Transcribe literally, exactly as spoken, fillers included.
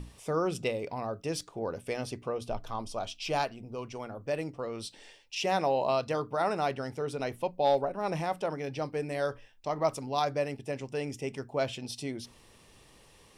Thursday on our Discord at fantasypros.com slash chat. You can go join our Betting Pros channel. Uh, Derek Brown and I, during Thursday Night Football, right around the halftime, we're going to jump in there, talk about some live betting potential things, take your questions too.